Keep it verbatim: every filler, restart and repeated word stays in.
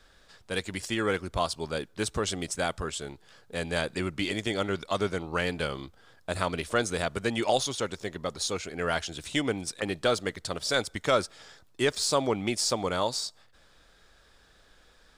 that it could be theoretically possible that this person meets that person, and that it would be anything under, other than random at how many friends they have. But then you also start to think about the social interactions of humans, and it does make a ton of sense, because if someone meets someone else,